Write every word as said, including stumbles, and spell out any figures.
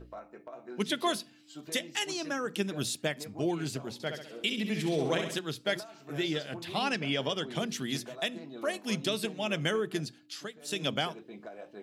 Which, of course, to any American that respects borders, that respects individual rights, that respects the autonomy of other countries, and frankly doesn't want Americans traipsing about